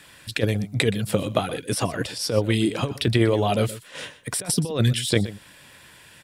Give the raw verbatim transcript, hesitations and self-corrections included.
getting good info about it is hard. So we hope to do a lot of accessible and interesting